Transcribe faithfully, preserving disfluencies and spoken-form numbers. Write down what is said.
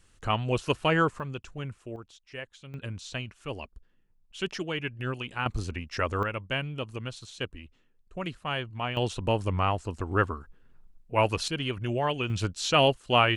Come was the fire from the twin forts Jackson and Saint Philip, situated nearly opposite each other at a bend of the Mississippi, twenty-five miles above the mouth of the river, while the city of New Orleans itself lies